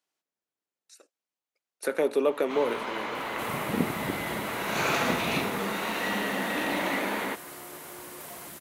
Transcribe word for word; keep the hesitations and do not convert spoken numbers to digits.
س سكن الطلاب كان مقرف هناك بقى.